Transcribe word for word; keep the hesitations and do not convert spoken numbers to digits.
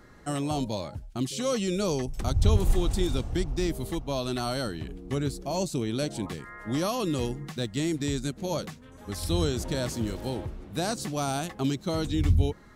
Aaron Lombard. I'm sure you know October fourteenth is a big day for football in our area, but it's also election day. We all know that game day is important, but so is casting your vote. That's why I'm encouraging you to vote